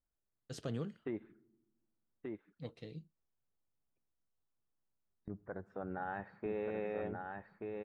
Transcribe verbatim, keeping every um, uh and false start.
¿Español? Sí, sí. Ok. Tu personaje,